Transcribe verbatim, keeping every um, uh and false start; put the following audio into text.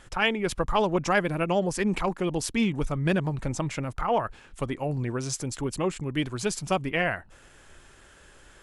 Tiniest propeller would drive it at an almost incalculable speed with a minimum consumption of power, for the only resistance to its motion would be the resistance of the air.